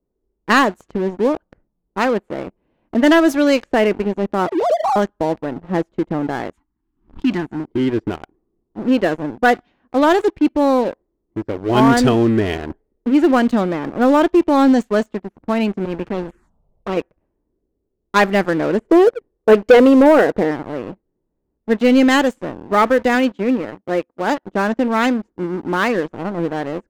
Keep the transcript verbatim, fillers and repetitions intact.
adds to his look, I would say. And then I was really excited because I thought Alec Baldwin has two-toned eyes. He doesn't. He does not. He doesn't. But a lot of the people... He's a one-tone man. He's a one-tone man. And a lot of people on this list are disappointing to me because, like, I've never noticed it. Like Demi Moore, apparently. Virginia Madison. Robert Downey Junior Like, what? Jonathan Rhymes Myers. I don't know who that is.